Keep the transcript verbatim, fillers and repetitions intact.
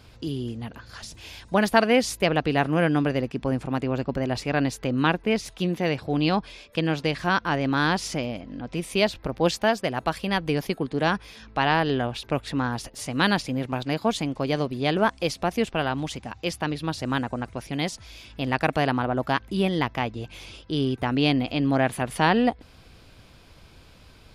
y naranjas. Buenas tardes, te habla Pilar Nuero en nombre del equipo de informativos de COPE de la Sierra en este martes quince de junio, que nos deja además eh, noticias, propuestas de la página de Ocio y Cultura para las próximas semanas. Sin ir más lejos, en Collado Villalba, espacios para la música esta misma semana con actuaciones en la Carpa de la Malvaloca y en la calle. Y también en Morarzarzal,